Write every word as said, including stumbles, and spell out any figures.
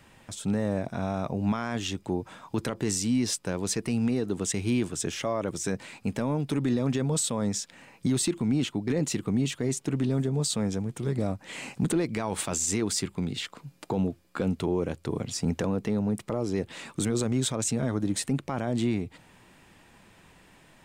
Né? Ah, o mágico, o trapezista, você tem medo, você ri, você chora, você... então é um turbilhão de emoções. E o circo místico, o grande circo místico é esse turbilhão de emoções, é muito legal. É muito legal fazer o circo místico, como cantor, ator, assim. Então eu tenho muito prazer. Os meus amigos falam assim, ah, Rodrigo, você tem que parar de...